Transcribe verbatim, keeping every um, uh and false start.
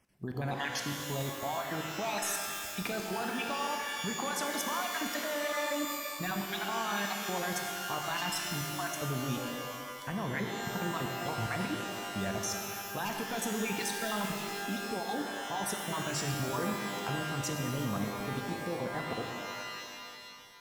We're gonna actually play all your requests, because what do we call requests or responders today? Now moving on, of course, our last request of the week. I know, right? I'm like, already? Yes. Last request of the week is from Equal, also on message board. I don't know if I'm saying your name right. Could be Equal or Apple.